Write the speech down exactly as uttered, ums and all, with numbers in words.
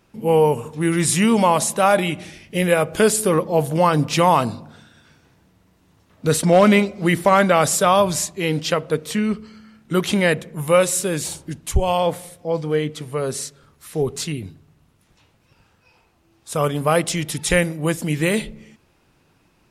Well, we resume our study in the epistle of First John. This morning, we find ourselves in chapter two, looking at verses twelve all the way to verse fourteen. So I would invite you to turn with me there.